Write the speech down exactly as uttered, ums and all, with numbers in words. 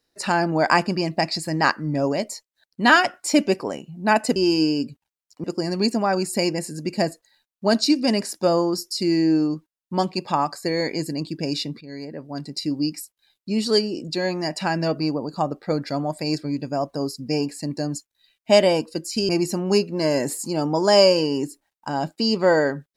time where I can be infectious and not know it. Not typically, not to be typically. And the reason why we say this is because once you've been exposed to monkeypox, there is an incubation period of one to two weeks. Usually during that time, there'll be what we call the prodromal phase, where you develop those vague symptoms, headache, fatigue, maybe some weakness, you know, malaise, uh, fever,